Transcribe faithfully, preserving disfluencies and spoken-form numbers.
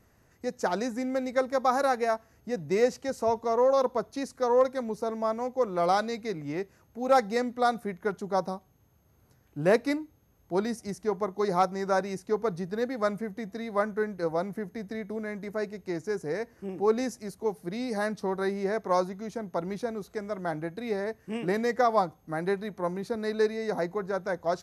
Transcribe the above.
ये चालीस दिन में निकल के बाहर आ गया। ये देश के सौ करोड़ और पच्चीस करोड़ के मुसलमानों को लड़ाने के लिए पूरा गेम प्लान फिट कर चुका था, लेकिन पुलिस इसके ऊपर कोई हाथ नहीं डाली। इसके ऊपर जितने भी एक सौ तिरेपन, एक सौ तिरेपन, दो सौ पचानवे के केसेस है, पुलिस इसको फ्री हैंड छोड़ रही है। प्रोसिक्यूशन परमिशन उसके अंदर मैंडेटरी है लेने का, वहां मैंडेटरी परमिशन नहीं ले रही है, ये हाईकोर्ट जाता है, कॉश